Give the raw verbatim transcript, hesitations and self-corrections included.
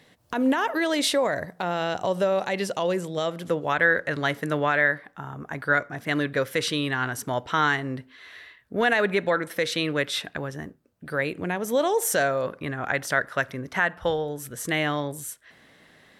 I'm not really sure, uh, although I just always loved the water and life in the water. Um, I grew up, my family would go fishing on a small pond. When I would get bored with fishing, which I wasn't great when I was little, so, you know, I'd start collecting the tadpoles, the snails.